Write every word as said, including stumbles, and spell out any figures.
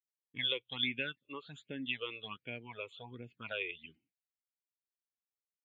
En la actualidad no se están llevando a cabo las obras para ello.